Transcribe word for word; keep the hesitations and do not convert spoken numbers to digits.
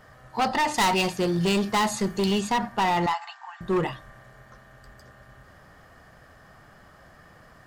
Otras áreas del delta se utilizan para la agricultura.